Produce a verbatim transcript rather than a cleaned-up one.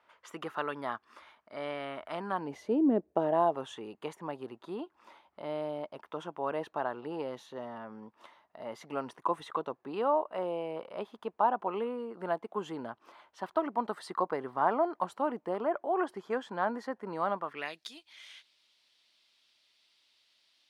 στην Κεφαλονιά. Ε, ένα νησί με παράδοση και στη μαγειρική, ε, εκτός από ωραίες παραλίες, ε, ε, συγκλονιστικό φυσικό τοπίο, ε, έχει και πάρα πολύ δυνατή κουζίνα. Σε αυτό λοιπόν το φυσικό περιβάλλον, ο storyteller όλο τυχαίως συνάντησε την Ιωάννα Παυλάκη,